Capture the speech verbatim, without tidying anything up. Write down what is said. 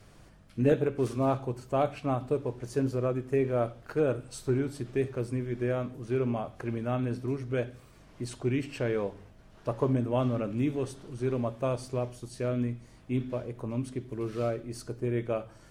ne prepozna kot takšna, to je pa predvsem zaradi tega, ker storilci teh kaznivih dejanj oziroma kriminalne združbe izkoriščajo tako imenovano ranljivost oziroma ta slab socialni in pa ekonomski položaj, iz katerega